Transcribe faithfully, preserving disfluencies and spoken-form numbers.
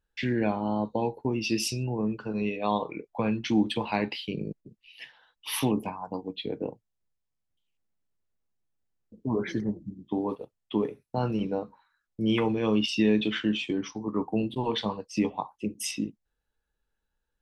是啊，包括一些新闻可能也要关注，就还挺复杂的，我觉得做的事情挺多的。对，那你呢？你有没有一些就是学术或者工作上的计划？近期？